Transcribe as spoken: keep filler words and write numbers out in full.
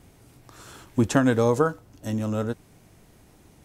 We turn it over and you'll notice